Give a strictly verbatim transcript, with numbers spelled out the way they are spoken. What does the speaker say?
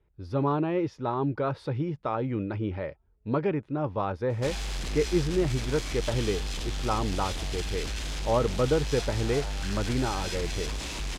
زمانہ اسلام کا صحیح تعین نہیں ہے مگر اتنا واضح ہے کہ اذن ہجرت کے پہلے اسلام لا چکے تھے اور بدر سے پہلے مدینہ آ گئے تھے۔